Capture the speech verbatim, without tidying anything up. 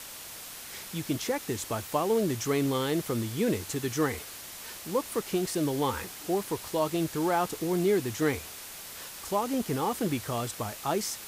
You can check this by following the drain line from the unit to the drain. Look for kinks in the line or for clogging throughout or near the drain. Clogging can often be caused by ice,